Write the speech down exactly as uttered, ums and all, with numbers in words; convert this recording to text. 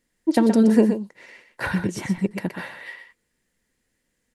이 정도는 거르지 않을까.